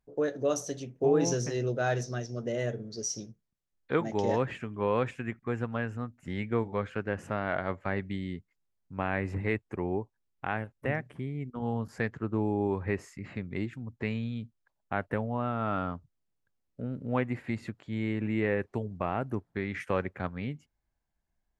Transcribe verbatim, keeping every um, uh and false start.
gosta de Pô, coisas e lugares mais modernos, assim? eu Como é que é? gosto, gosto de coisa mais antiga, eu gosto dessa vibe mais retrô. Até Uhum. aqui no centro do Recife mesmo tem até uma, um, um edifício que ele é tombado pe- historicamente,